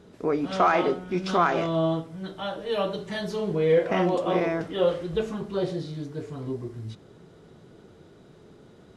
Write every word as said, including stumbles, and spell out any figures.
Or you try to, you try uh, it? Uh, you know, it depends on where. Depends I will, where. I will, you know, the different places use different lubricants.